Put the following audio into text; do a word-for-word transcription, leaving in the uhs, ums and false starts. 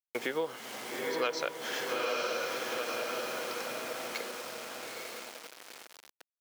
People, so that's it.